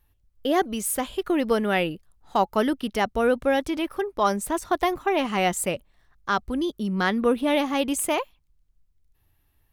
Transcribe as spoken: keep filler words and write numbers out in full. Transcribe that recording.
এয়া বিশ্বাসেই কৰিব নোৱাৰি! সকলো কিতাপৰ ওপৰতে দেখোন পঞ্চাছ শতাংশ ৰেহাই আছে। আপুনি ইমান বঢ়িয়া ৰেহাই দিছে।